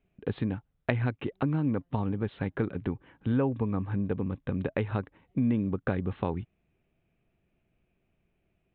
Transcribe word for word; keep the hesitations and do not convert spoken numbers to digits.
ꯑꯁꯤꯅ ꯑꯩꯍꯥꯛꯀꯤ ꯑꯉꯥꯡꯅ ꯄꯥꯝꯂꯤꯕ ꯁꯥꯏꯀꯜ ꯑꯗꯨ ꯂꯧꯕ ꯉꯝꯍꯟꯗꯕ ꯃꯇꯝꯗ ꯑꯩꯍꯥꯛ ꯅꯤꯡꯕ ꯀꯥꯏꯕ ꯐꯥꯎꯏ ꯫